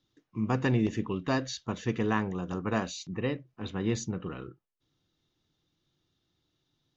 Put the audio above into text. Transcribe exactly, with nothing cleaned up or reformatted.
Va tenir dificultats per fer que l'angle del braç dret es veiés natural.